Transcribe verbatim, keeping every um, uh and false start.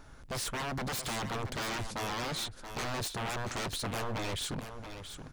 This will be disturbing to our flowers unless the wind drops again very soon.